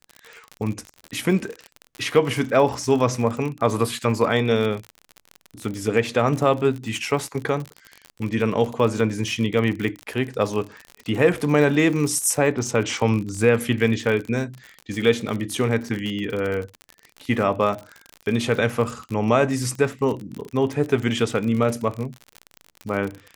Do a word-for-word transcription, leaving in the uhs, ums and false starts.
Und ich finde, ich glaube, ich würde auch sowas machen, also dass ich dann so eine, so diese rechte Hand habe, die ich trusten kann und die dann auch quasi dann diesen Shinigami-Blick kriegt. Also die Hälfte meiner Lebenszeit ist halt schon sehr viel, wenn ich halt, ne, diese gleichen Ambitionen hätte wie äh, Kira, aber wenn ich halt einfach normal dieses Death No- Note hätte, würde ich das halt niemals machen, weil